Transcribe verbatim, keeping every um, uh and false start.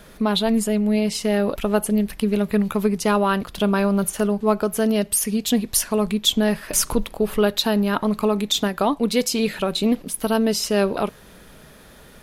marzeń zajmuje się prowadzeniem takich wielokierunkowych działań, które mają na celu łagodzenie psychicznych i psychologicznych skutków leczenia onkologicznego u dzieci i ich rodzin. Staramy się